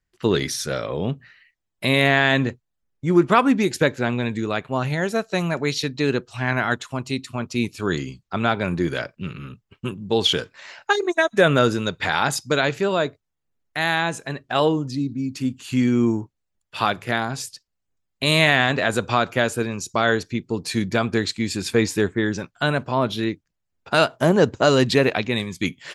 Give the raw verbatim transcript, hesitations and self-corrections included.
rightfully so. And you would probably be expected, I'm going to do like, well, here's a thing that we should do to plan our twenty twenty-three. I'm not going to do that. Mm-mm. Bullshit. I mean, I've done those in the past, but I feel like as an L G B T Q podcast and as a podcast that inspires people to dump their excuses, face their fears, and unapologetic, uh, unapologetic, I can't even speak,